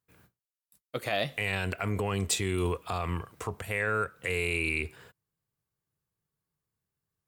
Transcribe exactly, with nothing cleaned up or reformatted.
Okay. And I'm going to um, prepare a